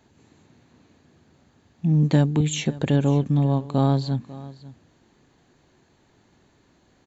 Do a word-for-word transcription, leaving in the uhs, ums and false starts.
добыча природного газа